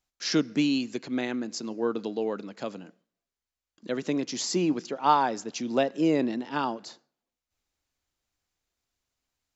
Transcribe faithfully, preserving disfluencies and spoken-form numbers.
should be the commandments and the word of the Lord and the covenant. Everything that you see with your eyes, that you let in and out,